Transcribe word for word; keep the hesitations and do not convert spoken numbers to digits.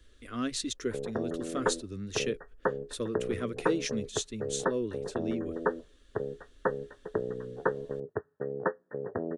The ice is drifting a little faster than the ship, so that we have occasionally to steam slowly to leeward.